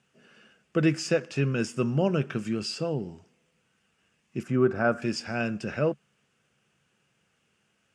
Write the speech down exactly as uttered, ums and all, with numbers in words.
but accept him as the monarch of your soul. If you would have his hand to help